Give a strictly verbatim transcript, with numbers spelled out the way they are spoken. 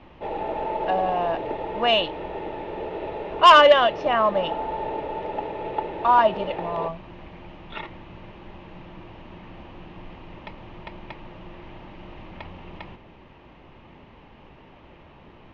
Uh, wait. Oh, don't tell me. I did it wrong.